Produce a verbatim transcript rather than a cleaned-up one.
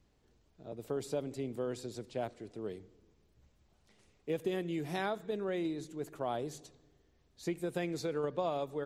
uh, the first seventeen verses of chapter three. If then you have been raised with Christ, seek the things that are above, where